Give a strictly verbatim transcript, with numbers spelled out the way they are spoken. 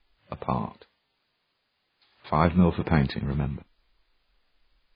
apart. Five mil for painting, remember.